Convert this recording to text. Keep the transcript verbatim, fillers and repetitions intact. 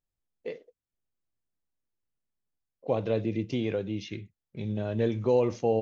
E- Quadra di ritiro, dici, in- nel golfo